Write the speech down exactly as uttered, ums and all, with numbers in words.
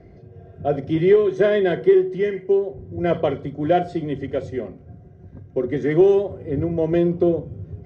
adquirió ya en aquel tiempo una particular significación, porque llegó en un momento